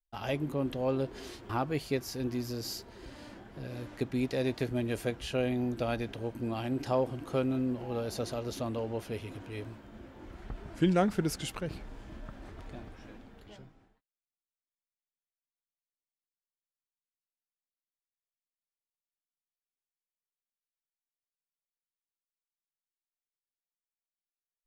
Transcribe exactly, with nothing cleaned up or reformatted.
Eigenkontrolle habe ich jetzt in dieses äh, Gebiet Additive Manufacturing, drei D-Drucken eintauchen können oder ist das alles so an der Oberfläche geblieben? Vielen Dank für das Gespräch.